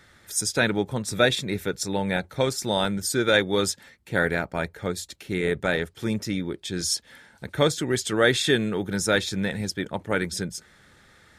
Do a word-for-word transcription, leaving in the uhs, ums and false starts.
sustainable conservation efforts along our coastline. The survey was carried out by Coast Care Bay of Plenty, which is a coastal restoration organisation that has been operating since